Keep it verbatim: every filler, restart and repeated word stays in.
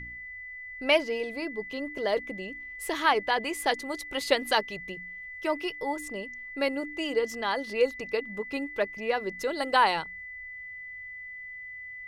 ਮੈਂ railway booking clerk ਦੀ ਸਹਾਇਤਾ ਦੀ ਸੱਚਮੁੱਚ ਪ੍ਰਸ਼ੰਸਾ ਕੀਤੀ ਕਿਉਂਕਿ ਉਸ ਨੇ ਮੈਨੂੰ ਧੀਰਜ ਨਾਲ ਰੇਲ ਟਿਕਟ ਬੁਕਿੰਗ ਪ੍ਰਕਿਰਿਆ ਵਿੱਚੋਂ ਲੰਘਾਇਆ।